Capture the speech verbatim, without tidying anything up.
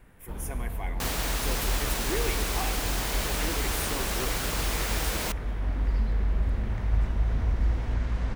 for the semifinal. So it's, it's really tough because everybody's so good.